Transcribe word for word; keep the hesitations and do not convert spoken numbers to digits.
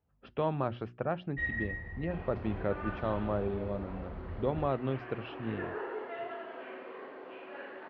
Что, Маша, страшно тебе? Нет, папенька, отвечала Марья Ивановна, дома одной страшнее.